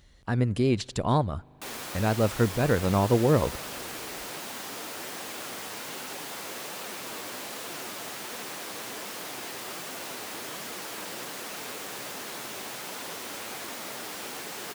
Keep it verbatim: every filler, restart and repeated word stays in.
I'm engaged to Alma, and I love her better than all the world.